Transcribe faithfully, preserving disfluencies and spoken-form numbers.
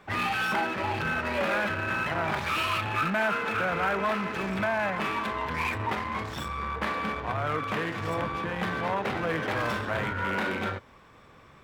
Master, I want to mash. I'll take your chains off later, Frankie.